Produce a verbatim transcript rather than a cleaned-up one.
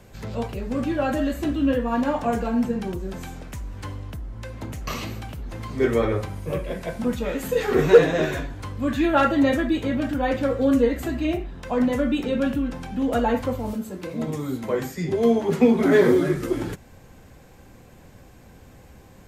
Okay, would you rather listen to Nirvana or Guns N' Roses? Nirvana. Okay, good choice. Would you rather never be able to write your own lyrics again or never be able to do a live performance again? Ooh, spicy. Ooh.